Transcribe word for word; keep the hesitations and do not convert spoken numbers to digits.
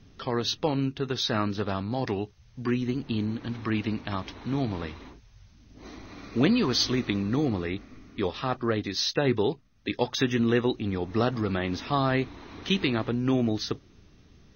correspond to the sounds of our model breathing in and breathing out normally. When you are sleeping normally, your heart rate is stable, the oxygen level in your blood remains high, keeping up a normal supply.